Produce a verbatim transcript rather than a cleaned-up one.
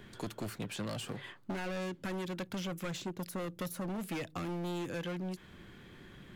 skutków nie przynoszą. No ale panie redaktorze, właśnie to, co, to, co mówię, oni rolnicy